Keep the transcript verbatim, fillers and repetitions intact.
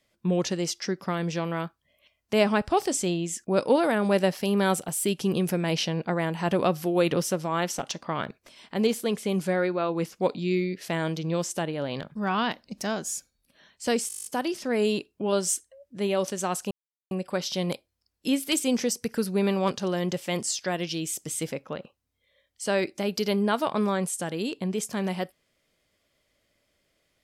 more to this true crime genre. Their hypotheses were all around whether females are seeking information around how to avoid or survive such a crime. And this links in very well with what you found in your study, Alina. Right, it does. So study three was the authors asking the question, is this interest because women want to learn defense strategies specifically? So they did another online study, and this time they had